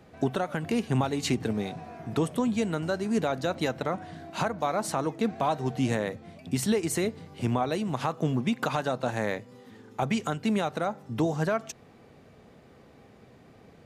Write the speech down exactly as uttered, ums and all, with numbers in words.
उत्तराखंड के हिमालयी क्षेत्र में। दोस्तों, ये नंदा देवी राजजात यात्रा हर बारह सालों के बाद होती है, इसलिए इसे हिमालयी महाकुंभ भी कहा जाता है। अभी अंतिम यात्रा दो हज़ार